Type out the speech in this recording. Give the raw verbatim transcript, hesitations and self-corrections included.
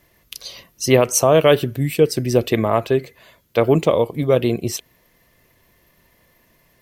Sie hat zahlreiche Bücher zu dieser Thematik, darunter auch über den Islam.